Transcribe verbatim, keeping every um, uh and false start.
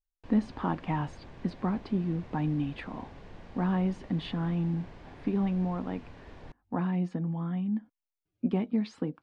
This podcast is brought to you by Natrol. Rise and shine, feeling more like rise and wine. Get your sleep